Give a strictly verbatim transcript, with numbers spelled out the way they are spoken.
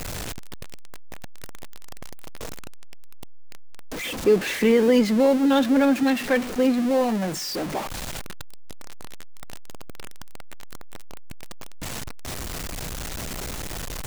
Eu preferi Lisboa porque nós moramos mais perto de Lisboa, mas opa.